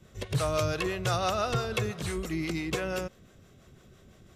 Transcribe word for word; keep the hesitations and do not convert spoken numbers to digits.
तारे नाल जुड़ी रह।